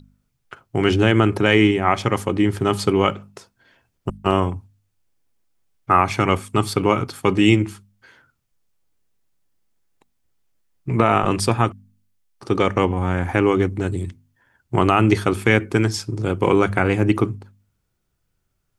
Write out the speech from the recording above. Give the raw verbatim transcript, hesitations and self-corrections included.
ومش دايما تلاقي عشرة فاضيين في نفس الوقت. اه، عشرة في نفس الوقت فاضيين. لا، أنصحك تجربها، هي حلوة جدا يعني. وأنا عندي خلفية التنس اللي بقولك عليها دي، كنت